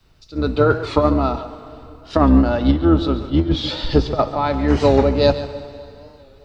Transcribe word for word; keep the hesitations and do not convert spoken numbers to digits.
In the dirt from uh, from uh, years of use. It's about five years old, I guess.